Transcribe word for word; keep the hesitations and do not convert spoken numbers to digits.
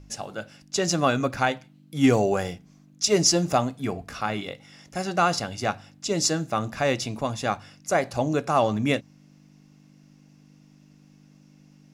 吵的，健身房有没有开？有耶，健身房有开耶。但是大家想一下，健身房开的情况下，在同个大楼里面